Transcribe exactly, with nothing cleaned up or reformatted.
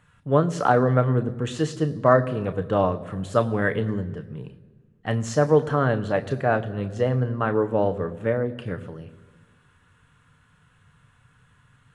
Once I remember the persistent barking of a dog from somewhere inland of me, and several times I took out and examined my revolver very carefully.